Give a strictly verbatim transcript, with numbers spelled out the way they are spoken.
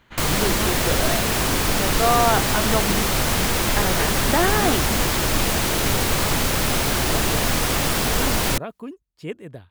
แล้วก็เอานมอะไรนะได้라 ᱠᱚᱧ ᱪᱮᱫ ᱮᱫᱟ